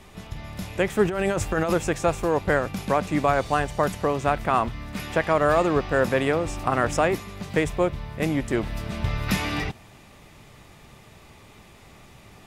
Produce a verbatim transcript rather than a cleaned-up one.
Thanks for joining us for another successful repair brought to you by Appliance Parts Pros dot com. Check out our other repair videos on our site, Facebook, and YouTube.